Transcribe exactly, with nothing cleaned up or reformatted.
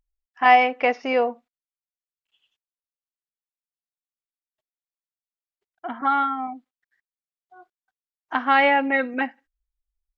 हाय, कैसी हो? हाँ। हाँ यार, मैं मैं